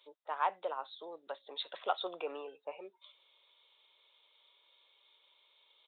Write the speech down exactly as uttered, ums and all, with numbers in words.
تعدل على الصوت بس مش هتخلق صوت جميل، فاهم؟